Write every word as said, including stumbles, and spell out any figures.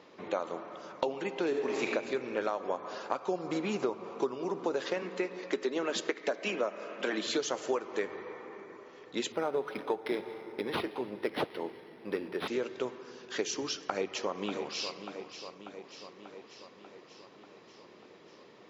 a un rito de purificación en el agua, ha convivido con un grupo de gente que tenía una expectativa religiosa fuerte. Y es paradójico que en ese contexto del desierto Jesús ha hecho amigos.